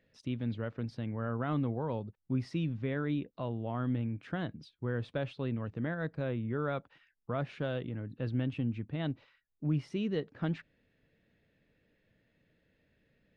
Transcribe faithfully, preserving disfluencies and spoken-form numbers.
Stephen's referencing, where around the world, we see very alarming trends, where especially North America, Europe, Russia, you know, as mentioned, Japan, we see that countries